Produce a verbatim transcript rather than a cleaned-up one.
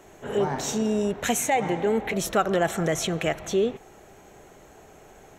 qui précède donc l'histoire de la Fondation Cartier.